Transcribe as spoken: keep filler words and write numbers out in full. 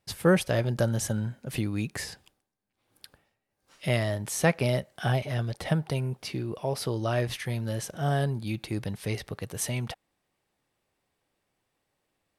First, I haven't done this in a few weeks. And second, I am attempting to also live stream this on YouTube and Facebook at the same time.